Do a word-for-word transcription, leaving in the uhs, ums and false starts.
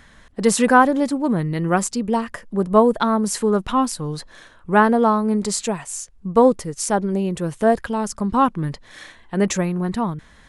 A disregarded little woman in rusty black, with both arms full of parcels, ran along in distress, bolted suddenly into a third-class compartment, and the train went on.